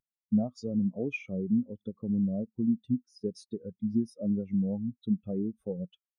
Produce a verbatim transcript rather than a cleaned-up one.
Nach seinem Ausscheiden aus der Kommunalpolitik setzte er dieses Engagement zum Teil fort.